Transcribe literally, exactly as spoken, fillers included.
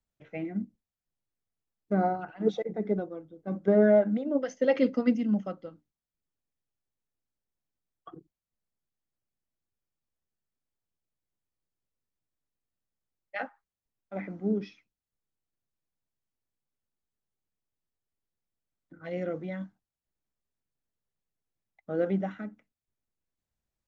فاهم؟ فانا شايفه كده برضو. طب آه، مين ممثلك الكوميدي المفضل؟ لا، ما بحبوش. علي ربيع؟ هو ده بيضحك؟